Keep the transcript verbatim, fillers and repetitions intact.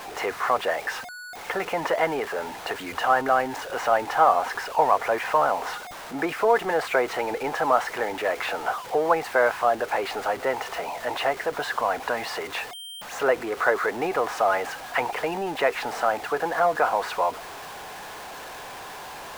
active projects. Click into any of them to view timelines, assign tasks, or upload files. Before administrating an intramuscular injection, always verify the patient's identity and check the prescribed dosage. Select the appropriate needle size and clean the injection site with an alcohol swab.